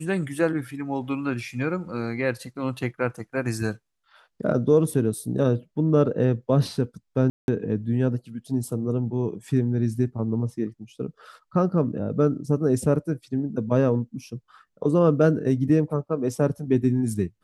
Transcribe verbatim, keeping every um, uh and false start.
yüzden güzel bir film olduğunu da düşünüyorum. Ee, gerçekten onu tekrar tekrar izlerim. Ya doğru söylüyorsun. Yani bunlar e, başyapıt. Bence e, dünyadaki bütün insanların bu filmleri izleyip anlaması gerektiğini düşünüyorum. Kankam ya ben zaten Esaret'in filmini de bayağı unutmuşum. O zaman ben e, gideyim kankam Esaret'in Bedeli'ni izleyeyim.